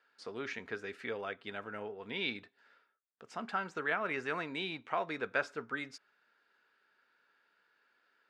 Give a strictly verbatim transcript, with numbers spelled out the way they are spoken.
solution because they feel like you never know what we'll need. But sometimes the reality is they only need probably the best of breed